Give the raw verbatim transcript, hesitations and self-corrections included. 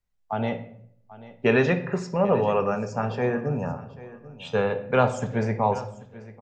Hani gelecek kısmına da bu arada hani sen şey dedin ya işte biraz sürprizi kalsın.